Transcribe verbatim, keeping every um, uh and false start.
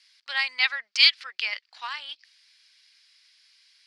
But I never did forget quite.